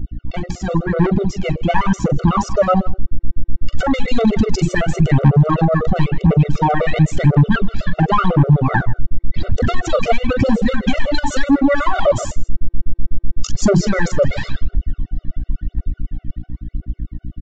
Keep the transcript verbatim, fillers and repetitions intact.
and so we're able to get gas in Costco for maybe only fifty cents a gallon while we're planting in Florida instead of a dollar or more. But that's okay because they're getting us everywhere else. So seriously,